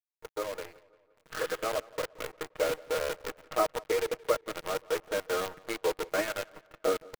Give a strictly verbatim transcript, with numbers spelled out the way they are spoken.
ability to develop quickly because uh, it's complicated equipment unless they send their own people to man it. So